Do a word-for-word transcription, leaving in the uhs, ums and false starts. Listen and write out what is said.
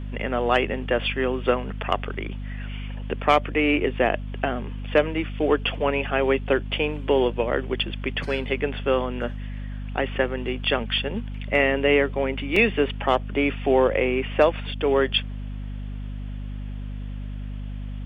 in a light industrial zone property. The property is at um, seventy-four twenty Highway thirteen Boulevard, which is between Higginsville and the I seventy junction. And they are going to use this property for a self-storage